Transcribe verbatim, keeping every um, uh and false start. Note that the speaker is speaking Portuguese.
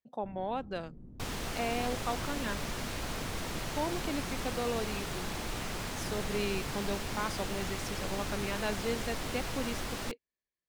Incomoda é o calcanhar. Como que ele fica dolorido sobre quando eu faço algum exercício, alguma caminhada, às vezes é até por isso, porque